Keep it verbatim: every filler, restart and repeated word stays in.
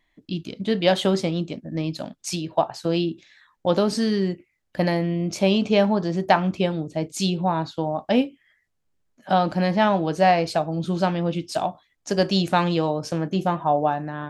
一点，就是比较休闲一点的那一种计划，所以我都是可能前一天或者是当天我才计划说，哎，呃，可能像我在小红书上面会去找这个地方有什么地方好玩啊，